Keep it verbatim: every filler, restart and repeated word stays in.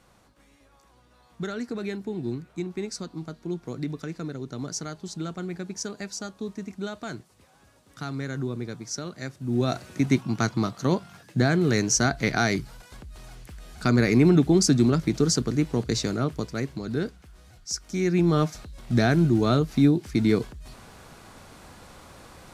Beralih ke bagian punggung, Infinix Hot empat puluh Pro dibekali kamera utama seratus delapan megapiksel f satu titik delapan, kamera dua megapiksel f dua titik empat makro, dan lensa A I. Kamera ini mendukung sejumlah fitur seperti Professional Portrait Mode, Ski Remove, dan Dual View Video.